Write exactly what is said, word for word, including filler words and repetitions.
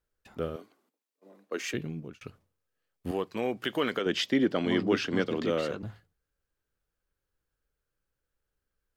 Да. По ощущениям больше. Вот, ну, прикольно, когда четыре там может и больше метров, да. пятьдесят, да.